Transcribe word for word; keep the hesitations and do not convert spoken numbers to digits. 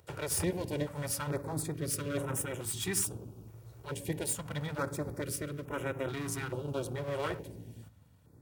Recibo autoria e comissão de Constituição, Legislação e Justiça, onde fica suprimido o artigo terceiro do projeto de lei zero um barra dois mil e oito,